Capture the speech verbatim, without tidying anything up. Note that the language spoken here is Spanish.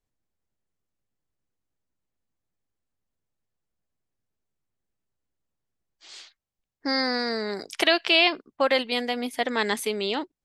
Mm, creo que por el bien de mis hermanas y mío,